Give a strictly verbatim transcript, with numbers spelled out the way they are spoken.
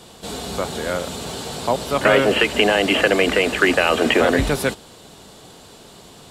sagte er. Hauptsache... Horizon sixty-nine, descend and maintain three thousand two hundred.